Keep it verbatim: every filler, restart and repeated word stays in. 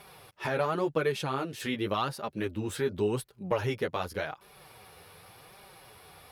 حیران و پریشان شری نواس اپنے دوسرے دوست بڑھئی کے پاس گیا۔